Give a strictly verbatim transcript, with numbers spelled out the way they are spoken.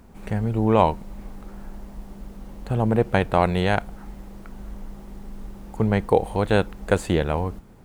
แกไม่รู้หรอกถ้าเราไม่ได้ไปตอนนี้คุณไมโกะเขาจะเกษียณแล้ว